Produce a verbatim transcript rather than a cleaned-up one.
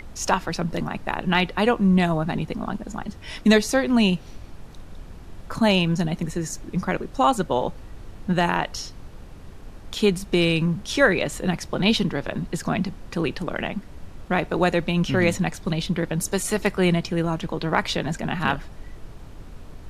stuff or something like that. And I, I don't know of anything along those lines. I mean, there's certainly claims, and I think this is incredibly plausible, that kids being curious and explanation-driven is going to, to lead to learning, right? But whether being curious mm-hmm. and explanation-driven specifically in a teleological direction is going to have